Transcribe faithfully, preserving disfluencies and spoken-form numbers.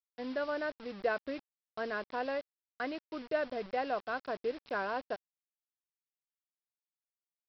अंदवनांत विद्यापीठ, अनाथालय आनी कुड्ड्या भेड्ड्या लोकांखातीर शाळा आसात.